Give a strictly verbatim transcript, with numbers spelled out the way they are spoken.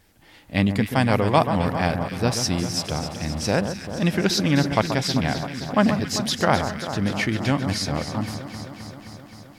And you can find out a lot more at the seeds dot n z. And if you're listening in a podcasting app, why not hit subscribe to make sure you don't miss out on